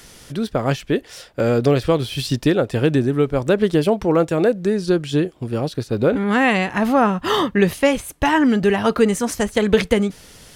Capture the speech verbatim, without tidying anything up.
douze par H P, euh, dans l'espoir de susciter l'intérêt des développeurs d'applications pour l'Internet des objets. On verra ce que ça donne. Ouais, à voir. Oh, le facepalm de la reconnaissance faciale britannique.